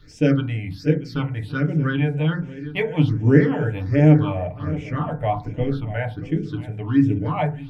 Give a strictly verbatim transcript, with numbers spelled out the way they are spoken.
seventy-six, seventy-seven, right in there. It was rare to have a, a shark off the coast of Massachusetts, and the reason why